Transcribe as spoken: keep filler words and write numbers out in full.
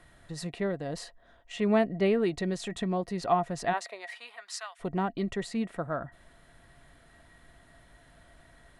To secure this, she went daily to Mister Tumulty's office asking if he himself would not intercede for her.